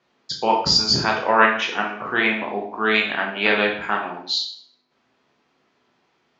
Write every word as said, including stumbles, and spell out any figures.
boxes had orange and cream or green and yellow panels.